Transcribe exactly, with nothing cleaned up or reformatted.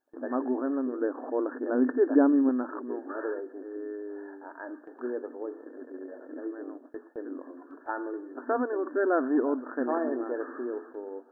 מה גורם לנו לאכול אכילה רגשית, גם אם אנחנו עכשיו אני רוצה להביא עוד חלק